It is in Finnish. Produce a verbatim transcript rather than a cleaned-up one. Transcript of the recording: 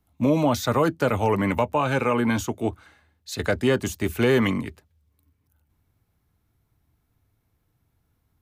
Muun muassa Reuterholmin vapaaherrallinen suku sekä tietysti Flemingit.